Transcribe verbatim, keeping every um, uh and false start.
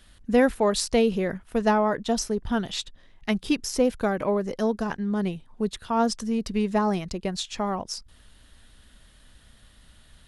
Therefore stay here, for thou art justly punished, and keep safeguard o'er the ill-gotten money, which caused thee to be valiant against Charles.